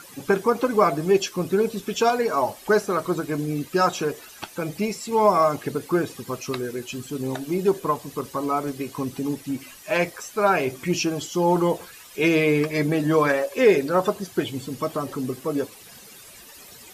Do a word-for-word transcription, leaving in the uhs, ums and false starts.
Per quanto riguarda invece i contenuti speciali, oh, questa è la cosa che mi piace tantissimo, anche per questo faccio le recensioni in un video, proprio per parlare dei contenuti extra, e più ce ne sono e, e meglio è. E nella fattispecie mi sono fatto anche un bel po' di